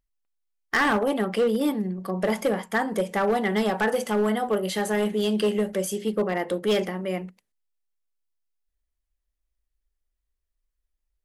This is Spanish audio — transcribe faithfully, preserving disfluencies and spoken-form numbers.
Ah, bueno, qué bien, compraste bastante, está bueno, ¿no? Y aparte está bueno porque ya sabes bien qué es lo específico para tu piel también.